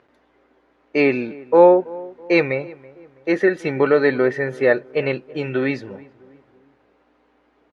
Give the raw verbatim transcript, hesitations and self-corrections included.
El Om es el símbolo de lo esencial en el hinduismo.